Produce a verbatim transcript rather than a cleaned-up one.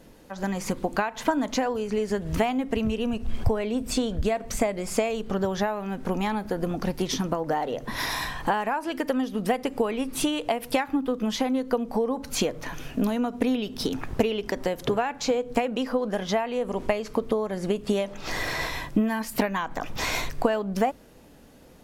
Граждани се покачва, начело излизат две непримирими коалиции ГЕРБ, СДС и Продължаваме промяната, Демократична България. Разликата между двете коалиции е в тяхното отношение към корупцията, но има прилики. Приликата е в това, че те биха удържали европейското развитие на страната. Кое от две